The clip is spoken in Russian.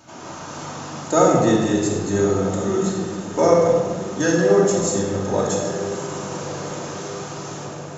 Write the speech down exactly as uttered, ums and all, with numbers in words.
Там, где дети делают грудь, папа, я не очень сильно плачет.